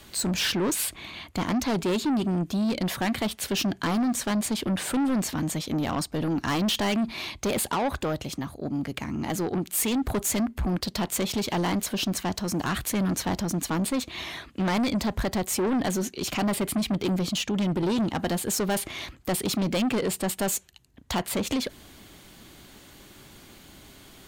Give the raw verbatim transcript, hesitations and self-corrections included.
Zum Schluss der Anteil derjenigen, die in Frankreich zwischen einundzwanzig und fünfundzwanzig in die Ausbildung einsteigen, der ist auch deutlich nach oben gegangen. Also um zehn Prozentpunkte tatsächlich allein zwischen zweitausendachtzehn und zweitausendzwanzig. Meine Interpretation, also ich kann das jetzt nicht mit irgendwelchen Studien belegen, aber das ist sowas, dass ich mir denke, ist, dass das tatsächlich